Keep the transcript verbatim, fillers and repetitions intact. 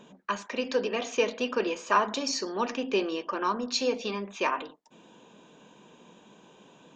Ha scritto diversi articoli e saggi su molti temi economici e finanziari.